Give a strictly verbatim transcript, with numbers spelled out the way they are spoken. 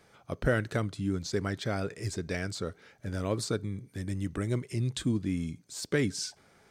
a parent come to you and say, my child is a dancer, and then all of a sudden, and then you bring them into the space